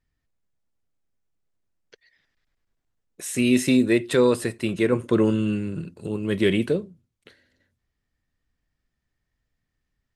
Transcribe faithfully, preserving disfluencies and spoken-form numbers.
Sí, sí, de hecho se extinguieron por un, un meteorito.